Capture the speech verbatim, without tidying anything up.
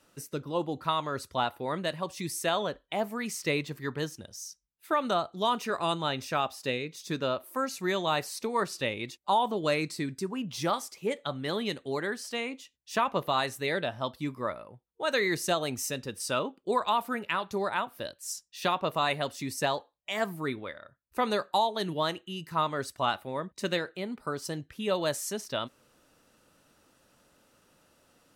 is the global commerce platform that helps you sell at every stage of your business. From the launch your online shop stage to the first real-life store stage, all the way to did we just hit a million orders stage? Shopify's there to help you grow. Whether you're selling scented soap or offering outdoor outfits, Shopify helps you sell everywhere. From their all-in-one e-commerce platform to their in-person P O S system,